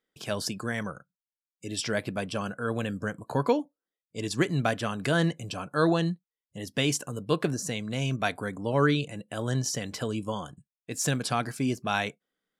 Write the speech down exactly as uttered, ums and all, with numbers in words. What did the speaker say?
Kelsey Grammer. It is directed by John Irwin and Brent McCorkle. It is written by John Gunn and John Irwin, and is based on the book of the same name by Greg Laurie and Ellen Santilli Vaughn. Its cinematography is by